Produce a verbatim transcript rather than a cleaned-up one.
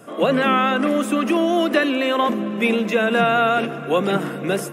ونعانوا سجودا لرب الجلال ومهما